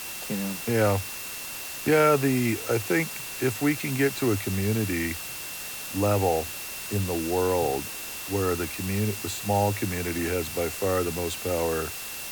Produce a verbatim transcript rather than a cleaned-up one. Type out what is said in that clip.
You know? Yeah. Yeah, the I think if we can get to a community level in the world where the community, the small community has by far the most power